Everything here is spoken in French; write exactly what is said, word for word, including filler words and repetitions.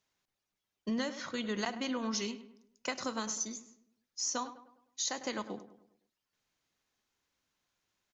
neuf rue de l'Abbé Longer, quatre-vingt-six, cent, Châtellerault